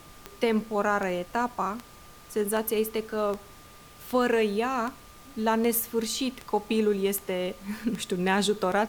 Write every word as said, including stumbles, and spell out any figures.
temporară etapa, senzația este că fără ea, la nesfârșit, copilul este, nu știu, neajutorat